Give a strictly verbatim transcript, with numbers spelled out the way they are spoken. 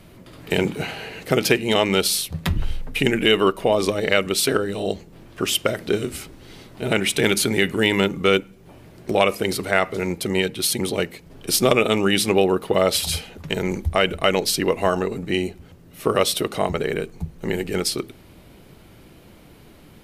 And kind of taking on this punitive or quasi-adversarial perspective, and I understand it's in the agreement, but a lot of things have happened, and to me it just seems like it's not an unreasonable request, and I, I don't see what harm it would be for us to accommodate it. I mean, again, it's a